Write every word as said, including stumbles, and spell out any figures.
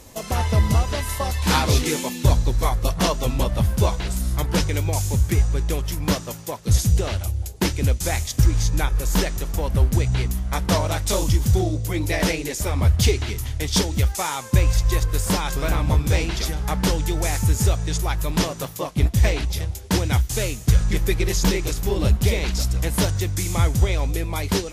About the motherfuckers. I don't give a fuck about the other motherfuckers. I'm breaking them off a bit, but don't you motherfuckers stutter. In the back streets, not the sector for the wicked. I thought I told you, fool, bring that anus, I'ma kick it and show you five bass, just the size, but I'm a major. I blow your asses up just like a motherfucking pager. When I fade ya, you figure this nigga's full of gangsta, and such it be my realm in my hood.